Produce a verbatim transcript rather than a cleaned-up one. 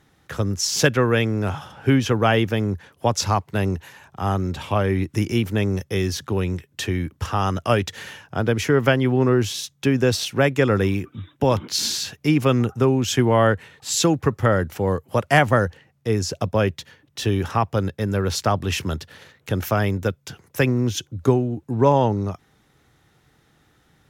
considering who's arriving, what's happening, and how the evening is going to pan out. And I'm sure venue owners do this regularly, but even those who are so prepared for whatever is about to happen in their establishment can find that things go wrong.